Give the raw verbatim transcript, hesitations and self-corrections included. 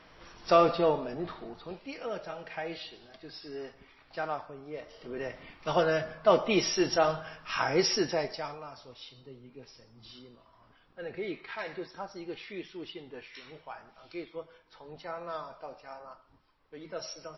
召叫门徒，从第二章开始呢，就是迦纳婚宴，对不对？然后呢，到第四章还是在迦纳所行的一个神迹嘛。那你可以看，就是它是一个叙述性的循环啊，可以说从迦纳到迦纳，就一到四章